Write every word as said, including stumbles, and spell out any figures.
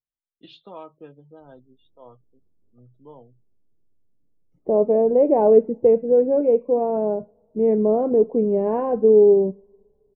Stop, é verdade, stop. Muito bom. Então era legal. Esses tempos eu joguei com a minha irmã, meu cunhado.